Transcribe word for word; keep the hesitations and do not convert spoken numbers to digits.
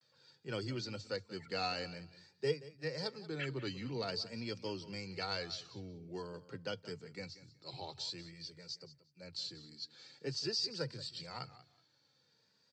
you know, he was an effective guy, and, and they, they haven't been able to utilize any of those main guys who were productive against the Hawks series, against the Nets series. It's, this seems like it's Giannis.